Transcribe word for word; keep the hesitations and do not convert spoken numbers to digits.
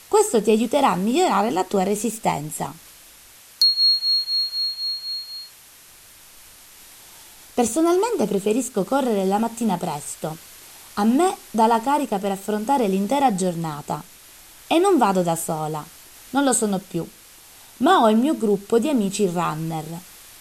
Questo ti aiuterà a migliorare la tua resistenza. Personalmente preferisco correre la mattina presto. A me dà la carica per affrontare l'intera giornata. E non vado da sola, non lo sono più, ma ho il mio gruppo di amici runner.